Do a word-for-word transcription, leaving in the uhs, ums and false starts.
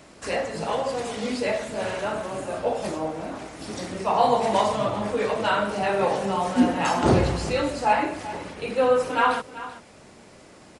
Dus alles wat je nu zegt, uh, dat wordt uh, opgenomen. Het is wel handig om, als we een goede opname te hebben, om dan uh, nou ja, een beetje stil te zijn. Ik wil het vanavond